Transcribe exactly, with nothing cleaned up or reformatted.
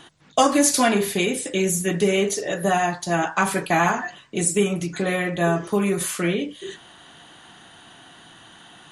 August twenty-fifth is the date that uh, Africa is being declared uh, polio-free.